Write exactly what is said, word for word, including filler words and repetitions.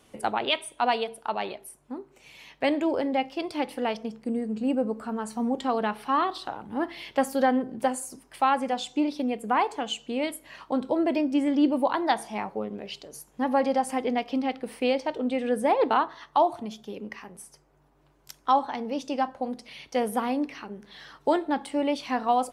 Jetzt aber jetzt, aber jetzt, aber jetzt. Ne? Wenn du in der Kindheit vielleicht nicht genügend Liebe bekommen hast von Mutter oder Vater, ne? Dass du dann das quasi das Spielchen jetzt weiterspielst und unbedingt diese Liebe woanders herholen möchtest, ne? Weil dir das halt in der Kindheit gefehlt hat und dir du selber auch nicht geben kannst. Auch ein wichtiger Punkt, der sein kann. Und natürlich heraus